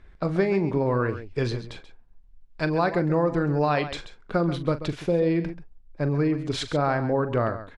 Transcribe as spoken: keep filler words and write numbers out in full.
A vainglory is it, and like a northern light comes but to fade and leave the sky more dark.